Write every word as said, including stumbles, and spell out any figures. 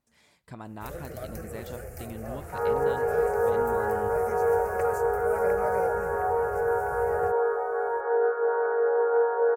Kann man nachhaltig in der Gesellschaft Dinge nur verändern, wenn man...